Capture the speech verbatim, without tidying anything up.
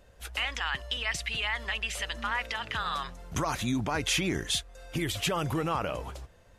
And on E S P N nine seven five dot com. Brought to you by Cheers. Here's John Granato.